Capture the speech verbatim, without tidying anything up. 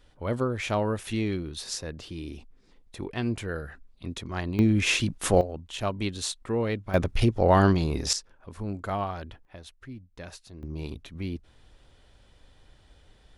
Whoever shall refuse, said he, to enter into my new sheepfold shall be destroyed by the papal armies, of whom God has predestined me to be